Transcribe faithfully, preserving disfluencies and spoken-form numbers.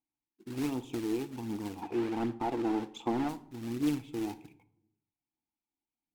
Viene Xavier d'Angola i gran part de Botswana, Namíbia i Sud-àfrica.